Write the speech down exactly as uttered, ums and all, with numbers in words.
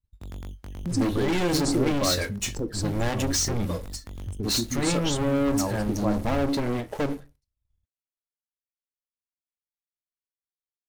The layers of research, the magic symbols, the strange words and the laboratory equipment.